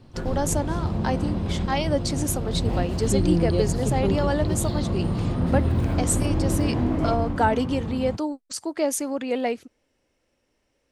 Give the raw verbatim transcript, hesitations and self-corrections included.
थोड़ा-सा ना I think शायद अच्छे से समझ नहीं पाई। जैसे ठीक है हुँ, यस, बिज़नेस बिल्कुल। आइडिया वाला मैं समझ गई, बट ऐसे जैसे अ, गाड़ी गिर रही है तो उसको कैसे वो रियल लाइफ़